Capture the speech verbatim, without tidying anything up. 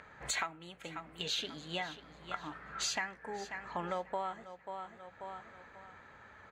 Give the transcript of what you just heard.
炒米粉也是一样，香菇、红萝卜。